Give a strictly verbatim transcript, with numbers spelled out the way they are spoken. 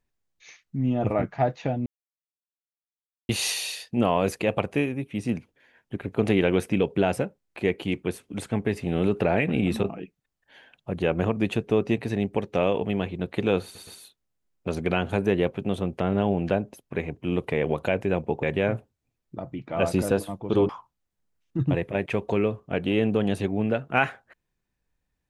Ni arracacha, ni... Ish, no, es que aparte es difícil. Yo creo que conseguir algo estilo plaza, que aquí pues los campesinos lo traen y Pero no eso hay. allá, mejor dicho, todo tiene que ser importado. O me imagino que los, las granjas de allá pues no son tan abundantes. Por ejemplo, lo que hay aguacate tampoco hay allá. La Las picavaca es islas una cosa... uf. frutas, arepa de chocolo, allí en Doña Segunda. Ah,